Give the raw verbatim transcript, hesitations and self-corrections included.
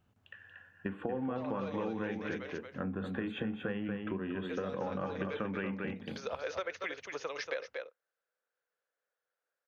The format was low rated and the station failed to register on arbitral rate meetings. Exatamente por isso, porque você não espera.